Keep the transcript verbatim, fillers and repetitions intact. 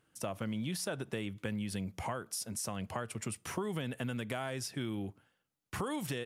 stuff. I mean, you said that they've been using parts and selling parts, which was proven. And then the guys who proved it